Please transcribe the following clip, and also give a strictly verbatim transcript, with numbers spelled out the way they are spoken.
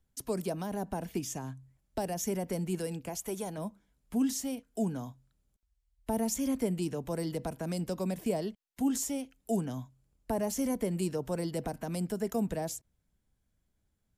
Por llamar a Parcisa. Para ser atendido en castellano, pulse uno. Para ser atendido por el departamento comercial, pulse uno. Para ser atendido por el departamento de compras,